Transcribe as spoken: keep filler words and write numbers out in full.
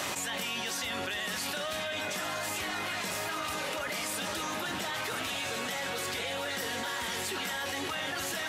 Ahí yo siempre estoy, yo siempre estoy. Por eso tú cuenta conmigo en el bosque o en el mar. Si una te encuentro se